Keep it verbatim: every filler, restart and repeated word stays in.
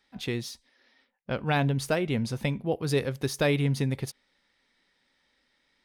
matches at random stadiums. I think, what was it, of the stadiums in the